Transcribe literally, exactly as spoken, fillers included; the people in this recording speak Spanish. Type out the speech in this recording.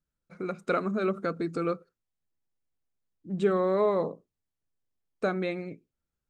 las tramas de los capítulos. Yo también